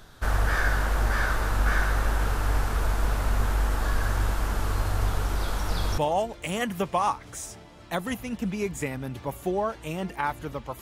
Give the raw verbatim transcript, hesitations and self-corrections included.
Ball and the box. Everything can be examined before and after the performance.